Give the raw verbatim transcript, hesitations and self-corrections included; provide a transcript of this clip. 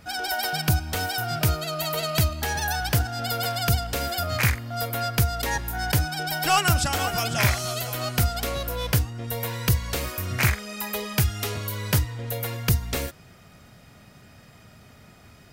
جانم شرف الله